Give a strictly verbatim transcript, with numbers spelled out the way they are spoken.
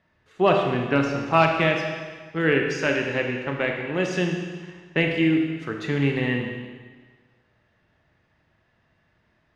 Flushman Dustin Podcast. We're excited to have you come back and listen. Thank you for tuning in.